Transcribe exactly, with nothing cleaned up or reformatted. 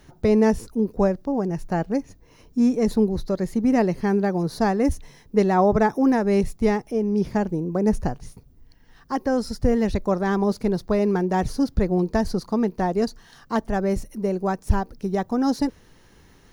Apenas un cuerpo, buenas tardes, y es un gusto recibir a Alejandra González de la obra Una bestia en mi jardín. Buenas tardes. A todos ustedes les recordamos que nos pueden mandar sus preguntas, sus comentarios a través del WhatsApp que ya conocen.